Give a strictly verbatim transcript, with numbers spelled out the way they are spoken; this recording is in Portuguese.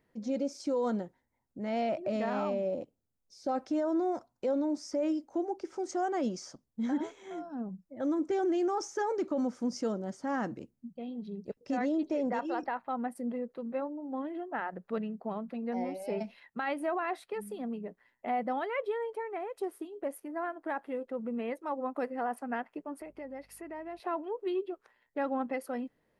direciona, né? Que legal. É, só que eu não, eu não sei como que funciona isso. Ah, Eu não tenho nem noção de como funciona, sabe? entendi. Eu Pior queria que de- da entender. plataforma assim do YouTube eu não manjo nada, por enquanto ainda não sei. É, Mas eu acho que assim, amiga, é, dá uma olhadinha na internet, assim, pesquisa lá no próprio YouTube mesmo, alguma coisa relacionada, que com certeza acho que você deve achar algum vídeo de alguma pessoa